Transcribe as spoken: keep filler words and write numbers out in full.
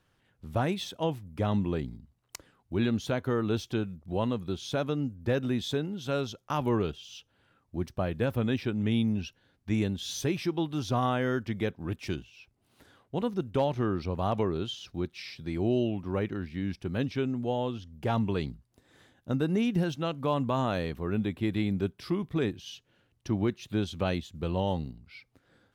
Vice of gambling. William Secker listed one of the seven deadly sins as avarice, which by definition means the insatiable desire to get riches. One of the daughters of avarice, which the old writers used to mention, was gambling, and the need has not gone by for indicating the true place to which this vice belongs.